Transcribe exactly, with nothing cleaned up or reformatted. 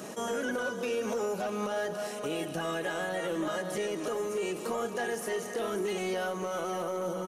নবী মুহাম্মদ এ ধরার মাঝে তুমি খোদার শ্রেষ্ঠ নিয়ামত।